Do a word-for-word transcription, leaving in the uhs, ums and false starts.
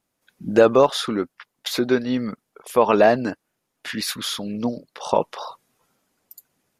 D'abord sous le pseudonyme Forlane, puis sous son nom propre.